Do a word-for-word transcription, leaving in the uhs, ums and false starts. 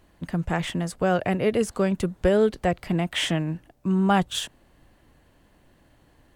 compassion as well. And it is going to build that connection much